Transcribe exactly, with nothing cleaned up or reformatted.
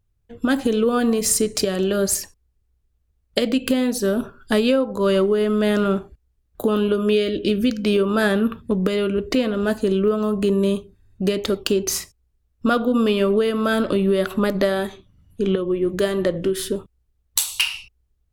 ma kilwongo ni Cynthia Loss. Eddy Kenzo aye ogoyo wer meno kun lumyel i vidio man obedo lutino ma kilwongogi ni Ghetto Kids ma gumiyo wer man oywek mada i lobo Uganda ducu.